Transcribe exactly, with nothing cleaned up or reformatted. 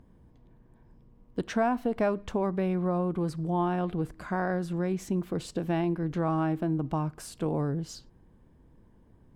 The traffic out Torbay Road was wild, with cars racing for Stavanger Drive and the box stores.